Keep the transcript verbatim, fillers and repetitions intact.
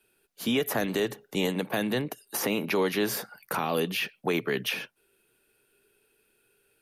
He attended the independent Saint George's College, Weybridge.